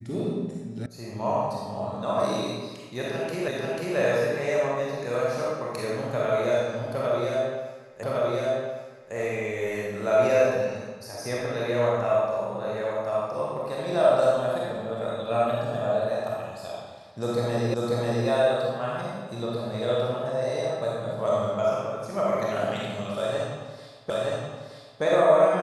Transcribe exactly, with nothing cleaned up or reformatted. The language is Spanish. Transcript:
Tú, Simón, Simón. No, y, y yo tranquila, yo tranquila. Yo sé que ella más bien se quedó en shock porque yo nunca la había, nunca la había, nunca la había, eh, la había detenido. O sea, siempre le había aguantado todo, le había aguantado todo, porque a mí la verdad no me afecta, porque realmente me vale reta, man. O sea, lo que me, di- lo que me diga el otro maje y lo que me diga el otro maje de ella, pues me, bueno, me pasa por encima porque no es mi, no lo estoy haciendo. Pero ahora